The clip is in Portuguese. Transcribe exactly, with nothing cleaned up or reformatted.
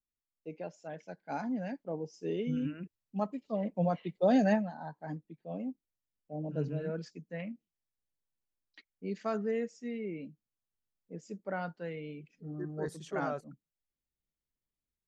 ter que assar essa carne, né, para você e uhum. uma picanha, uma picanha, né, a carne picanha, é uma das uhum. melhores que tem, e fazer esse esse prato aí, um esse outro churrasco. Prato.